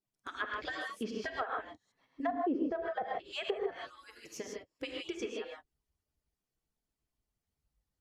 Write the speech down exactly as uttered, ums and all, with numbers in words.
Atlas ഇഷ്ടമാണ്. നമുക്ക് ഇഷ്ടമുള്ള ഏത് നിറം ഉപയോഗിച്ച് പെയിന്റ് ചെയ്യാം.